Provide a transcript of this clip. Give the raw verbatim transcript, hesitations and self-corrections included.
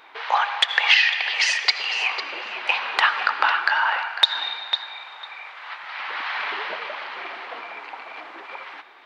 und beschließt ihn in Dankbarkeit.